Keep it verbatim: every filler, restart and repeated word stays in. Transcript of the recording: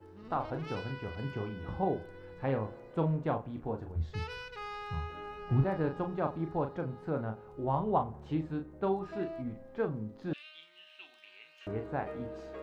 到很久很久很久以后，才有宗教逼迫这回事。古代的宗教逼迫政策呢，往往其实都是与政治因素连结在一起。